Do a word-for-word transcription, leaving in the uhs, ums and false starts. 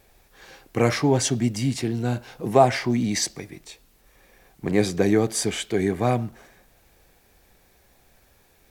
Прошу вас убедительно вашу исповедь. Мне сдается, что и вам